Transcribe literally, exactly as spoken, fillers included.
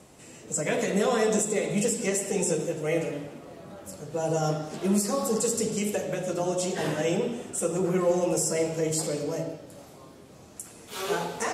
It's like, okay, now I understand. You just guess things at, at random. But um, it was helpful just to give that methodology a name so that we're all on the same page straight away. Uh,